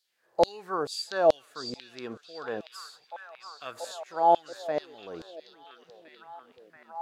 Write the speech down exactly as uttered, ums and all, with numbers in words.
oversell for you the importance of strong family.